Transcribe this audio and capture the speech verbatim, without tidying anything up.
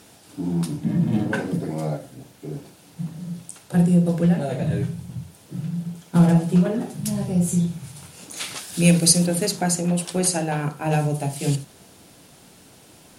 Mm, no tengo nada que decir. Partido Popular. Nada que añadir. Ahora contigo, ¿no? Nada que decir. Bien, pues entonces pasemos pues a la, a la votación.